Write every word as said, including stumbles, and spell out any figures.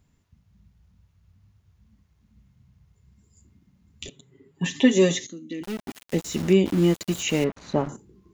а что делать когда люди о тебе не отвечают за